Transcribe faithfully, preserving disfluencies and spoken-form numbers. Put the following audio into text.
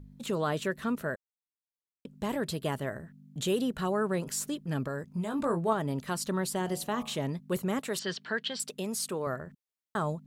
Visualize your comfort. Better together. J D Power ranks Sleep Number number one in customer satisfaction with mattresses purchased in-store. Now,